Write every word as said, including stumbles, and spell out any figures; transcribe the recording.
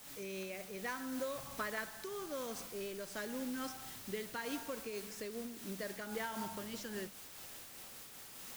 eh, eh, dando para todos eh, los alumnos del país, porque según intercambiábamos con ellos,